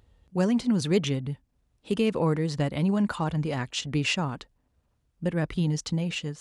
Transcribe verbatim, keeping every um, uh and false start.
Wellington was rigid. He gave orders that anyone caught in the act should be shot. But Rapine is tenacious.